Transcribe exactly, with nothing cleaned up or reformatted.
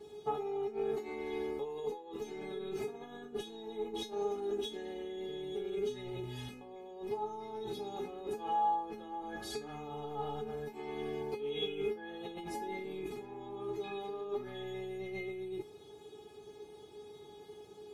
All truth unchanged, unchanging, all lies of our dark sky. We praise thee for the rain.